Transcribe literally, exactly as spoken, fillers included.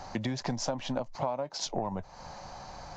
reduce consumption of products or materials